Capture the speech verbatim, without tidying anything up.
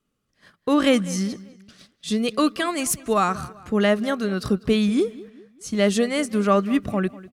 aurait dit « Je n'ai aucun espoir pour l'avenir de notre pays si la jeunesse d'aujourd'hui prend le